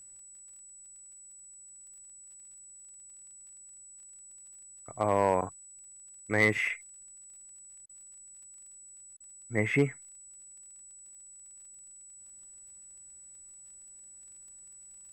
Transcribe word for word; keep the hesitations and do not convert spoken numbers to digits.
اه ماشي. ماشي.